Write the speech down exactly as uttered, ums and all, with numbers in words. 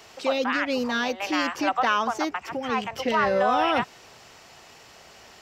January nineteenth, two thousand twenty-two